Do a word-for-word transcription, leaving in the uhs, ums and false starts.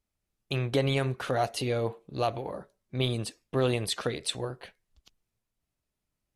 Ingenium creatio labor means brilliance creates work.